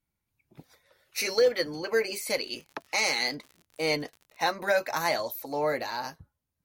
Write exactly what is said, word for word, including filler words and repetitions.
She lived in Liberty City and in Pembroke Isle, Florida.